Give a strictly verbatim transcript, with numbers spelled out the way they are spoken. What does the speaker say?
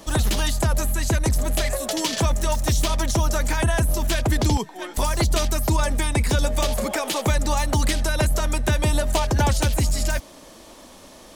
Ich spricht, hat es sicher nichts mit Sex zu tun. Klopf dir auf die Schwabbelschultern, keiner ist so fett wie du. Freu dich doch, dass du ein wenig Relevanz bekommst, auch wenn du Eindruck hinterlässt, dann mit deinem Elefantenarsch, als ich dich live